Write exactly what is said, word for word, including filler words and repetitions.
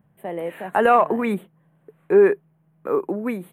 fallait faire. Alors oui, euh, euh, oui.